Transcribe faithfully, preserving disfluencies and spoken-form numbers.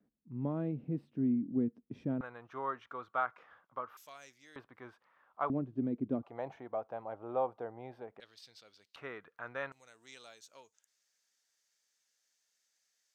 My history with Shannon and George goes back about five years because I wanted to make a documentary about them. I've loved their music ever since I was a kid. And then when I realized, oh,